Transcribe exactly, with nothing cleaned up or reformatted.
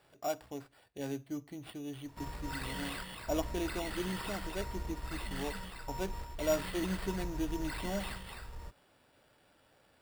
atroce, il n'y avait plus aucune chirurgie possible, rien. Alors qu'elle était en rémission, c'est ça qui était fou, tu vois. En fait, elle a fait une semaine de rémission,